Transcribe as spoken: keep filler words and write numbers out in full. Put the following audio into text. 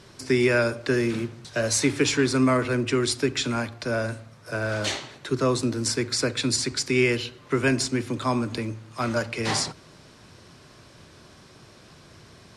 The uh, the uh, Sea Fisheries and Maritime Jurisdiction Act uh, uh, two thousand six, Section sixty-eight, prevents me from commenting on that case.